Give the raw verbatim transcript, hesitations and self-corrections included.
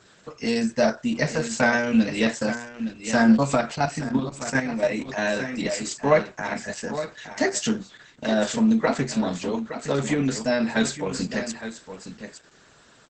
is that the S S Sound and the S S Sound, both our classes work the same way as the S S Sprite and S S Texture uh, from the graphics module. So if you understand how sprites and text